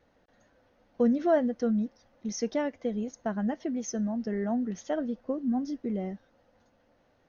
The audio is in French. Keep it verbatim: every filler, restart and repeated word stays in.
Au niveau anatomique, il se caractérise par un affaiblissement de l'angle cervico-mandibulaire.